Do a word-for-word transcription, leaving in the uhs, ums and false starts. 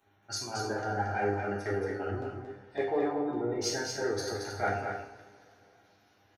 Semangat tanah air pada cewek, ekonomi Indonesia terus tertekan.